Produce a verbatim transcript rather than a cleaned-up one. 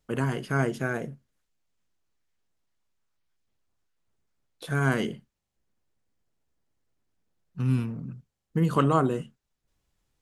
ไปได้ใช่ใช่ใช่อืมไม่มีคนรอดเลย